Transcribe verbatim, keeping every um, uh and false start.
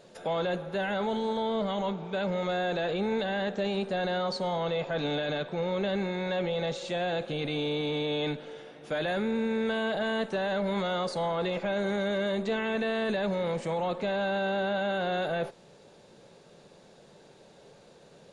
قالت دعوا الله ربهما لئن آتيتنا صالحا لنكونن من الشاكرين فلما آتاهما صالحا جعلا له شركاء